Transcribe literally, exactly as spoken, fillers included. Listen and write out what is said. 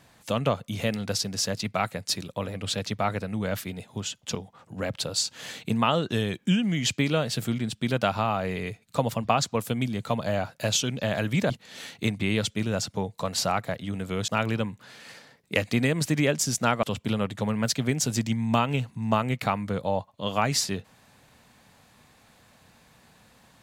Thunder i handel, der sendte Serge Ibaka til Orlando. Serge Ibaka, der nu er at finde hos Toronto Raptors. En meget øh, ydmyg spiller, selvfølgelig en spiller, der har øh, kommer fra en basketballfamilie, kommer er, er søn af Alvida N B A og spillede altså på Gonzaga University. Snakker lidt om, ja, det er nærmest det, de altid snakker om, spiller, når de kommer. Man skal vende sig til de mange, mange kampe og rejse